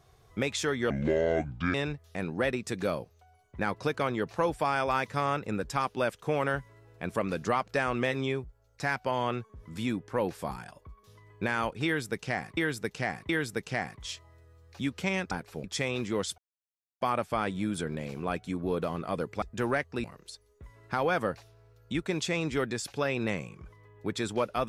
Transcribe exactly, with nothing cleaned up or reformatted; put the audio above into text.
Make sure you're logged in and ready to go. Now click on your profile icon in the top left corner, and from the drop-down menu, tap on View Profile. Now, here's the catch. Here's the catch. Here's the catch. You can't change your Spotify username like you would on other platforms directly. However, you can change your display name, which is what other